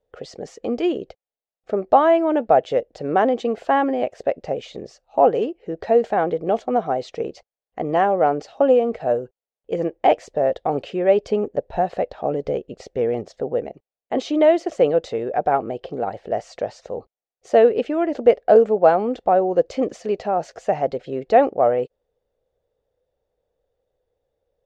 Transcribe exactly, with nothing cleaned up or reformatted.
Christmas indeed. From buying on a budget to managing family expectations, Holly, who co-founded Not on the High Street and now runs Holly and Co, is an expert on curating the perfect holiday experience for women. And she knows a thing or two about making life less stressful. So if you're a little bit overwhelmed by all the tinselly tasks ahead of you, don't worry.